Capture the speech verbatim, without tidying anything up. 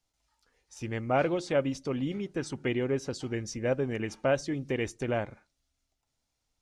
Sin embargo, se ha visto límites superiores a su densidad en el espacio interestelar.